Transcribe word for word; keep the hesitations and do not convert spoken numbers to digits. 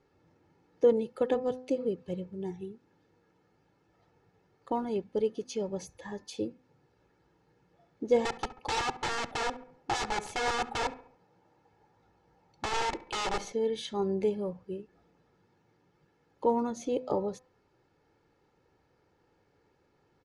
ତୋ ନିକଟବର୍ତ୍ତୀ ହୋଇପାରିବୁ ନାହିଁ। କ'ଣ ଏପରି କିଛି ଅବସ୍ଥା ଅଛି ଯାହାକି ଏ ବିଷୟରେ ସନ୍ଦେହ ହୁଏ? କୌଣସି ଅବସ୍ଥା